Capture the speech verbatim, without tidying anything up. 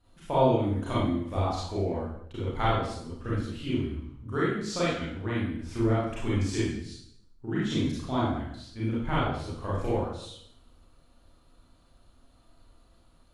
Following the coming of Vas-Kor to the palace of the Prince of Helium, great excitement reigned throughout the Twin Cities, reaching its climax in the palace of Carthoris.